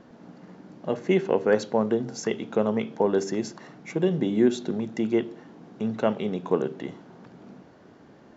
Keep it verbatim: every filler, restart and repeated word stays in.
a fifth of respondents said economic policies shouldn't be used to mitigate income inequality